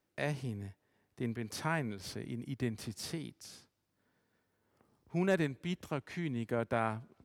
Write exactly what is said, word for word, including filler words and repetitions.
af hende. Det er en betegnelse, en identitet. Hun er den bitre kyniker, der